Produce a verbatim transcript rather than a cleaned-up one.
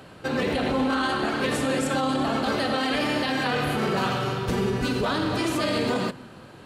Vecchia pomata che il sole scotta, notte baretta calcola, tutti quanti seguono.